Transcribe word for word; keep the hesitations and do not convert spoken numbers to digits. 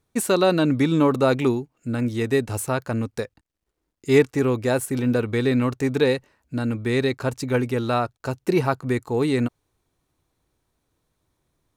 ಪ್ರತೀ ಸಲ ನನ್ ಬಿಲ್ ನೋಡ್ದಾಗ್ಲೂ ನಂಗ್ ಎದೆ ಧಸಾಕ್ ಅನ್ನುತ್ತೆ. ಏರ್ತಿರೋ ಗ್ಯಾಸ್ ಸಿಲಿಂಡರ್ ಬೆಲೆ ನೋಡ್ತಿದ್ರೆ ನನ್ ಬೇರೆ ಖರ್ಚ್ಗಳ್ಗೆಲ್ಲ ಕತ್ರಿ ಹಾಕ್ಬೇಕೋ ಏನೋ.